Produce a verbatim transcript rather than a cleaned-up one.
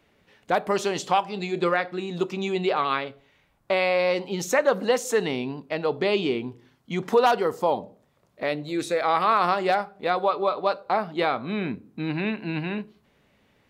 That person is talking to you directly, looking you in the eye, and instead of listening and obeying, you pull out your phone and you say, uh-huh, uh-huh, yeah, yeah, what, what, what, ah, uh, yeah, mm, mm-hmm, mm-hmm.